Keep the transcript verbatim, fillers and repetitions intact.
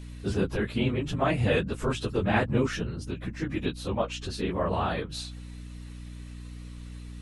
is that there came into my head the first of the mad notions that contributed so much to save our lives.